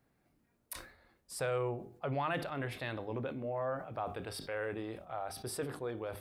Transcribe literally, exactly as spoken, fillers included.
So I wanted to understand a little bit more about the disparity, uh, specifically with